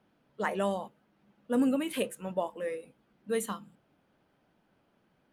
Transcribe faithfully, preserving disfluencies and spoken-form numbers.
หลายรอบแล้วมึงก็ไม่เท็กซ์มาบอกเลยด้วยซ้ำ